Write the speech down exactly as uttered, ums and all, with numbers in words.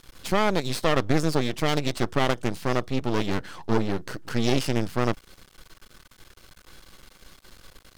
trying to, you start a business or you're trying to get your product in front of people or your, or your c- creation in front of